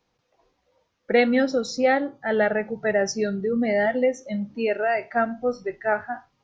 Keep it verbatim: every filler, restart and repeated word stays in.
Premio Social a la recuperación de humedales en Tierra de Campos de Caja